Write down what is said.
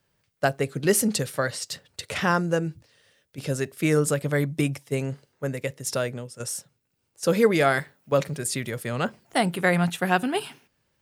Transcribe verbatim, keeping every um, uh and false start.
that they could listen to first to calm them, because it feels like a very big thing when they get this diagnosis. So here we are. Welcome to the studio, Fiona. Thank you very much for having me.